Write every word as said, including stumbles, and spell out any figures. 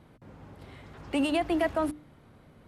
Tingginya tingkat konsumsi